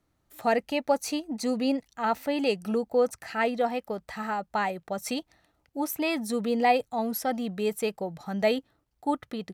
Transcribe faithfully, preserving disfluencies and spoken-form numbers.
फर्केपछि, जुबिन आफैले ग्लुकोज खाइरहेको थाहा पाएपछि उसले जुबिनलाई औषधि बेचेको भन्दै कुटपिट